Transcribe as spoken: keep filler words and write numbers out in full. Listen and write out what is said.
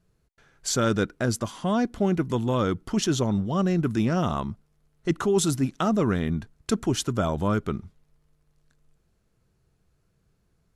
so that as the high point of the lobe pushes on one end of the arm, it causes the other end to push the valve open.